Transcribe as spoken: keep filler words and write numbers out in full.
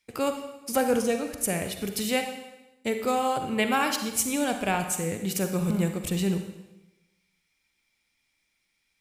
jako to tak hrozně jako chceš, protože jako nemáš nic jiného na práci, když to jako hodně jako přeženu.